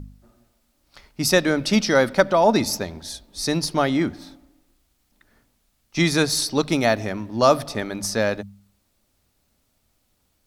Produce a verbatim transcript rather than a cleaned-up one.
He said to him, "Teacher, I have kept all these things since my youth." Jesus, looking at him, loved him and said,